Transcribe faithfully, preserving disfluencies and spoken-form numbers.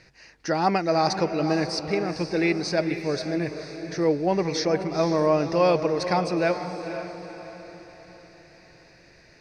Drama in the last couple of minutes. Peamount took the lead in the seventy-first minute through a wonderful strike from Eleanor Ryan Doyle, but it was cancelled out.